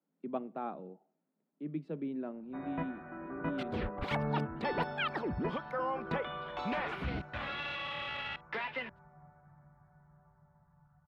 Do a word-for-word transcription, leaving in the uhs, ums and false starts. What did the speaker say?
ibang tao, ibig sabihin lang, hindi, hindi yun.